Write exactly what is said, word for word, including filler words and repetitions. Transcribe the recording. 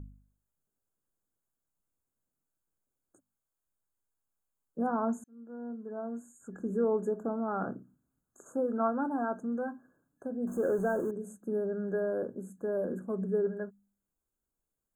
Ya aslında biraz sıkıcı olacak ama şey normal hayatımda tabii ki özel ilişkilerimde işte hobilerimde